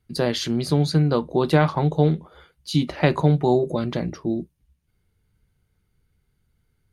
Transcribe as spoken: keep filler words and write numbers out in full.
在史密松森的国家航空暨太空博物馆展出。